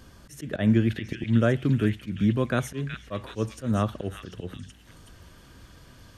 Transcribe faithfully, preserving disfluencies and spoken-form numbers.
Die eingerichtete Umleitung durch die Biebergasse war kurz danach auch betroffen.